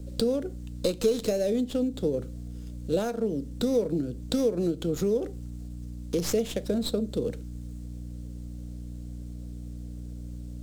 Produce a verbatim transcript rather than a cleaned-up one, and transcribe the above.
tour et qu'elle cada une son tour. La roue tourne, tourne toujours et c'est chacun son tour.